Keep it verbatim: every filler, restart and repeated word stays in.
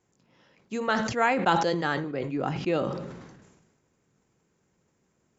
You must try Butter Naan when you are here